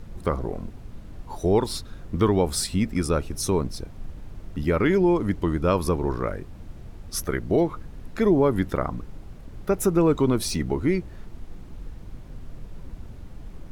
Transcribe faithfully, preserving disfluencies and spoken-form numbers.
та грому. Хорс дарував схід і захід сонця. Ярило відповідав за врожай. Стрибог керував вітрами. Та це далеко не всі боги